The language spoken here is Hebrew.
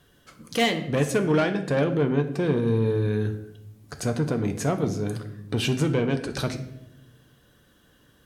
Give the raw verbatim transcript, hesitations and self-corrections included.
כן. בעצם אולי נתאר באמת אה, קצת את המיצב הזה. פשוט זה באמת, התחלת...